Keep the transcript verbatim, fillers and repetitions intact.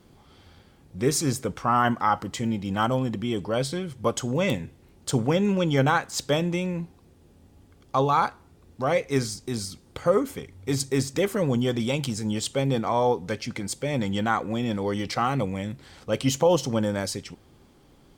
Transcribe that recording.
This is the prime opportunity not only to be aggressive, but to win. To win when you're not spending a lot, right, is is perfect. It's, it's different when you're the Yankees and you're spending all that you can spend and you're not winning, or you're trying to win. Like, you're supposed to win in that situation.